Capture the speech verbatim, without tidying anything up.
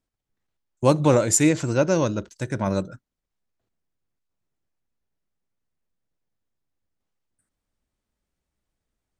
وجبة رئيسية في الغداء ولا بتتاكل مع الغداء؟